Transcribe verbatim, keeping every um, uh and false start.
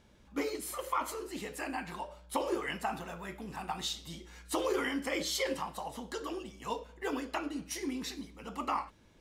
每次发生这些灾难之后，总有人站出来为共产党洗地，总有人在现场找出各种理由，认为当地居民是你们的不当。